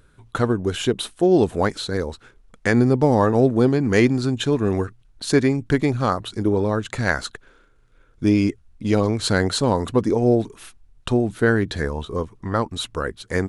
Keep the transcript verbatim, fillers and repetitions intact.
covered with ships full of white sails, and in the barn old women, maidens, and children were sitting picking hops into a large cask. The young sang songs, but the old told fairy tales of mountain sprites and